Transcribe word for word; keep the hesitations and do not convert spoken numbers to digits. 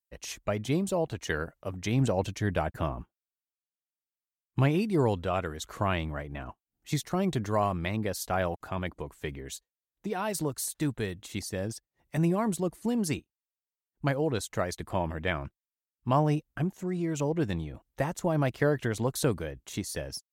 by James Altucher of james altucher dot com. My eight-year-old daughter is crying right now. She's trying to draw manga-style comic book figures. The eyes look stupid, she says, and the arms look flimsy. My oldest tries to calm her down. Molly, I'm three years older than you. That's why my characters look so good, she says.